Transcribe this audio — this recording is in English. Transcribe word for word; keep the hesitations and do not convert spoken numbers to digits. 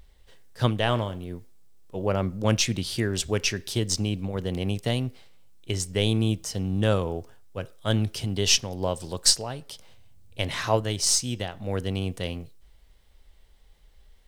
come down on you. But what I want you to hear is what your kids need more than anything is they need to know what unconditional love looks like and how they see that more than anything